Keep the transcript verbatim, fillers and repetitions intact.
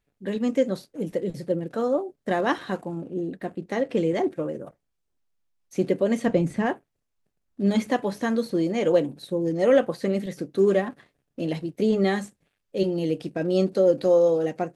Realmente nos, el, el supermercado trabaja con el capital que le da el proveedor. Si te pones a pensar, no está apostando su dinero. Bueno, su dinero lo apostó en la infraestructura, en las vitrinas, en el equipamiento de toda la parte